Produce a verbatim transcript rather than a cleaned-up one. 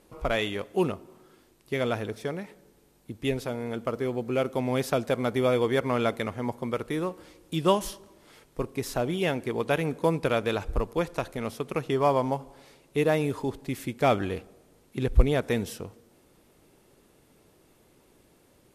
para ello. Uno, llegan las elecciones y piensan en el Partido Popular como esa alternativa de gobierno en la que nos hemos convertido. Y dos, porque sabían que votar en contra de las propuestas que nosotros llevábamos era injustificable y les ponía tenso.